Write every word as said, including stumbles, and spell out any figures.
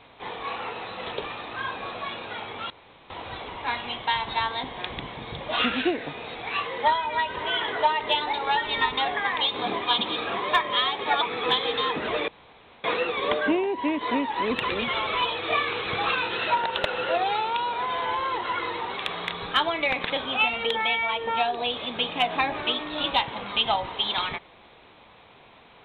Charge me five dollars. Well, like we got down the road and I noticed her head was funny. Her eyes were all swelling up. I wonder if Suki's going to be big like Jolie because her feet, she's got some big old feet on her.